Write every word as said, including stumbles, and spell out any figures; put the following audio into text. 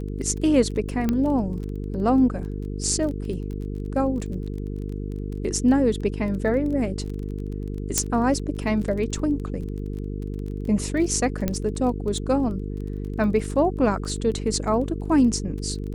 Its ears became long, longer, silky, golden. Its nose became very red. Its eyes became very twinkling. In three seconds the dog was gone, and before Gluck stood his old acquaintance,